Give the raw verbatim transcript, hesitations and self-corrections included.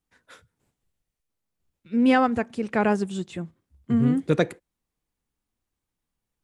Miałam tak kilka razy w życiu. Mhm. To tak